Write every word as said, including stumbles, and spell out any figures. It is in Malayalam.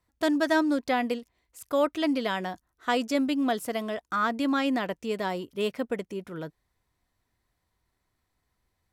പത്തൊൻപതാം നൂറ്റാണ്ടിൽ സ്കോട്ട്ലൻഡിലാണ് ഹൈജമ്പിംഗ് മത്സരങ്ങൾ ആദ്യമായി നടത്തിയതായി രേഖപ്പെടുത്തിയിട്ടുള്ളത്.